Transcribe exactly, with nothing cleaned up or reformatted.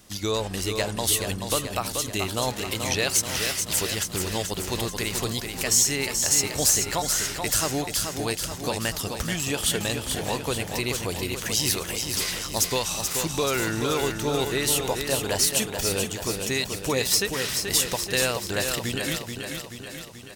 Bigorre, mais également sur une bonne partie des Landes et du Gers. Il faut dire que le nombre de poteaux téléphoniques cassés est assez conséquent. Les travaux qui pourraient encore mettre plusieurs semaines pour reconnecter les foyers les plus isolés. En sport, football, le retour des supporters de la Stup du côté du Pau F C, les supporters de la tribune U.